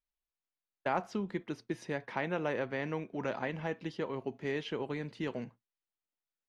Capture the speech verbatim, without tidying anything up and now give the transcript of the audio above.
Dazu gibt es bisher keinerlei Erwähnung oder einheitliche europäische Orientierung.